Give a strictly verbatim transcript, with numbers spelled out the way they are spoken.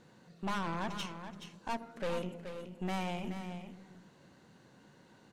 March, April, May,